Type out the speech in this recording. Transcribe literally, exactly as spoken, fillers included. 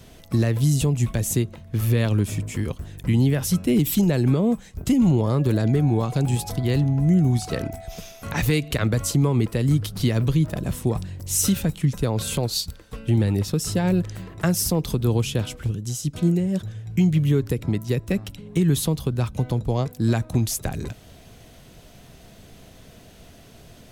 la vision du passé vers le futur. L'université est finalement témoin de la mémoire industrielle mulhousienne. Avec un bâtiment métallique qui abrite à la fois six facultés en sciences humaines et sociales, un centre de recherche pluridisciplinaire, une bibliothèque médiathèque et le centre d'art contemporain La Kunsthal.